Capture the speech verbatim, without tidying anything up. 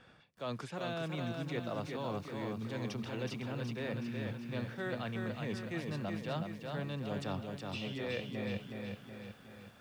그러니까 그 사람이 누군지에 따라서 그 문장이 좀 달라지긴 하는데 그냥 her 아니면 his, his는 남자, her는 여자. 이게